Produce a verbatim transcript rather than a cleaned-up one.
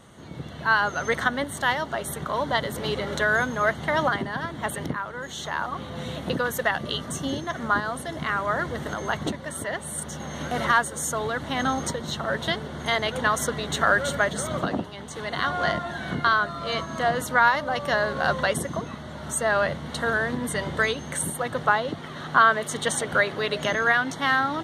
Uh, a recumbent style bicycle that is made in Durham, North Carolina, and has an outer shell. It goes about eighteen miles an hour with an electric assist. It has a solar panel to charge it, and it can also be charged by just plugging into an outlet. Um, it does ride like a, a bicycle, so it turns and brakes like a bike. Um, it's a, just a great way to get around town.